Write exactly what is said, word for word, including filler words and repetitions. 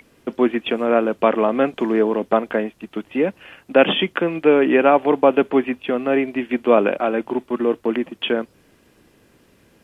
poziționări ale Parlamentului European ca instituție, dar și când era vorba de poziționări individuale ale grupurilor politice